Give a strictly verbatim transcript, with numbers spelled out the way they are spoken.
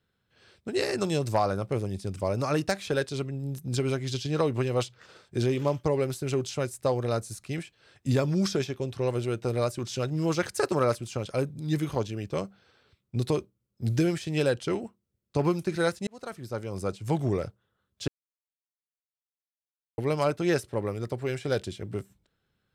No nie, no nie odwalę, na pewno nic nie odwalę, no ale i tak się leczę, żeby, żeby takich rzeczy nie robić, ponieważ jeżeli mam problem z tym, żeby utrzymać stałą relację z kimś i ja muszę się kontrolować, żeby tę relację utrzymać, mimo że chcę tą relację utrzymać, ale nie wychodzi mi to, no to gdybym się nie leczył, to bym tych relacji nie potrafił zawiązać w ogóle. Czyli problem, ale to jest problem, dlatego powinien się leczyć, jakby